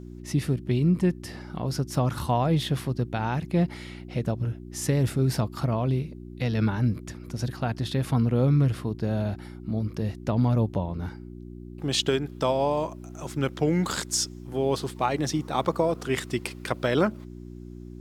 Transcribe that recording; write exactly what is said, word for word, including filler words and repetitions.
Sie verbindet also das Archaische von den Bergen, hat aber sehr viele sakrale Elemente. Das erklärt Stefan Römer von den Monte Tamaro-Bahnen. Wir stehen hier auf einem Punkt, wo es auf beiden Seiten runtergeht, Richtung Kapelle.